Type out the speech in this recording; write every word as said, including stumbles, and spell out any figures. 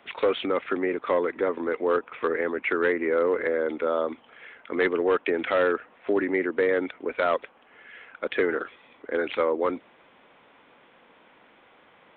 close enough for me to call it government work for amateur radio, and um, I'm able to work the entire forty meter band without a tuner. And it's a one